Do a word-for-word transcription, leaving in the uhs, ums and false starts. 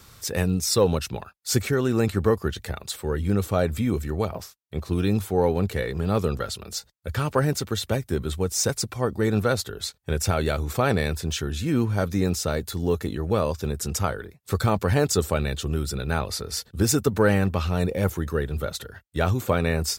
and so much more. Securely link your brokerage accounts for a unified view of your wealth, including four oh one k and other investments. A comprehensive perspective is what sets apart great investors, and it's how Yahoo Finance ensures you have the insight to look at your wealth in its entirety. For comprehensive financial news and analysis, visit the brand behind every great investor, yahoo finance